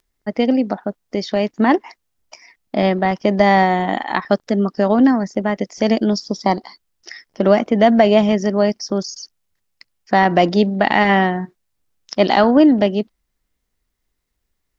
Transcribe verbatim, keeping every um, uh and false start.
هتغلي بحط شوية ملح. آه، بعد كده احط المكرونة واسيبها تتسلق نص سلقة. في الوقت ده بجهز الوايت صوص. فبجيب بقى الاول بجيب